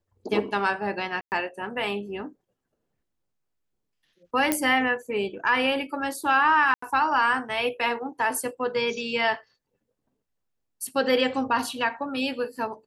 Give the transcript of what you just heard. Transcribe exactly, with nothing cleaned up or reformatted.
Tem que tomar vergonha na cara também, viu? Pois é, meu filho. Aí ele começou a falar, né, e perguntar se eu poderia, se poderia compartilhar comigo